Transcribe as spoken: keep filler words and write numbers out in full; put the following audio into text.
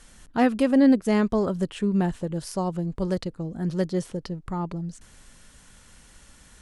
I have given an example of the true method of solving political and legislative problems.